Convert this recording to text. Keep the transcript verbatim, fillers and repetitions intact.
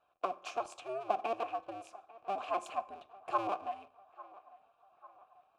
I'll trust her whatever happens, or has happened, come what may.